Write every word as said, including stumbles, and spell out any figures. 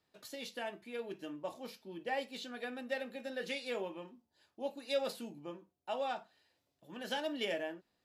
قسەیشتان پێوتم بە خوشک و دایکیشم ئەگەر من دەرم کردن لە جێی ئێوە بم وەکو ئێوە سووک بم ئەوە من نەزانم لێرەن